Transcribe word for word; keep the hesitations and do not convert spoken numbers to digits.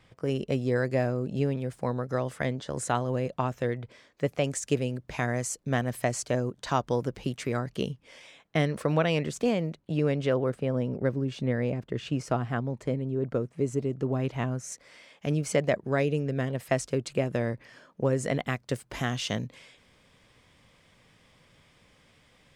A year ago, you and your former girlfriend, Jill Soloway, authored the Thanksgiving Paris Manifesto, Topple the Patriarchy. And from what I understand, you and Jill were feeling revolutionary after she saw Hamilton, and you had both visited the White House. And you've said that writing the manifesto together was an act of passion.